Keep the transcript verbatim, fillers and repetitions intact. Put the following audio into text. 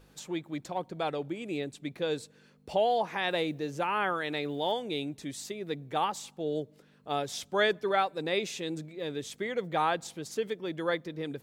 Last week we talked about obedience because Paul had a desire and a longing to see the gospel uh, spread throughout the nations. The Spirit of God specifically directed him to